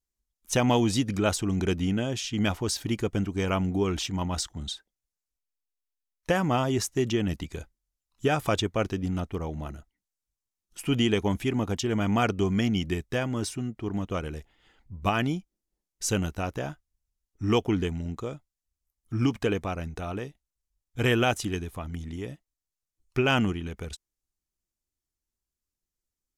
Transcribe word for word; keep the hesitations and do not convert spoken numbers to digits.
Ți-am auzit glasul în grădină și mi-a fost frică pentru că eram gol și m-am ascuns. Teama este genetică. Ea face parte din natura umană. Studiile confirmă că cele mai mari domenii de teamă sunt următoarele: banii, sănătatea, locul de muncă, luptele parentale, relațiile de familie, planurile personale.